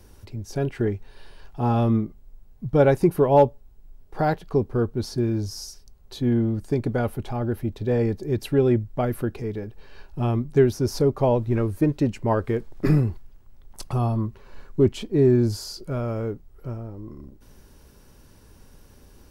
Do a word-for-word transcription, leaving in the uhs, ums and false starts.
nineteenth century. Um, but I think for all practical purposes, to think about photography today, it, it's really bifurcated. Um, there's this so-called, you know, vintage market, um, which is uh, um,